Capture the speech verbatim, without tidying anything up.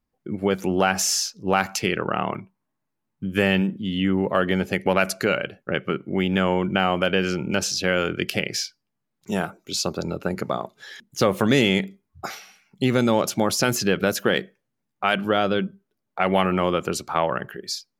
with less lactate around, then you are going to think, well, that's good, right? But we know now that it isn't necessarily the case. Yeah, just something to think about. So for me, even though it's more sensitive, that's great. I'd rather, I want to know that there's a power increase.